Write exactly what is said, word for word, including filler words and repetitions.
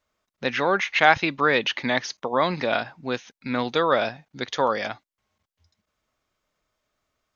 The George Chaffey Bridge connects Buronga with Mildura, Victoria.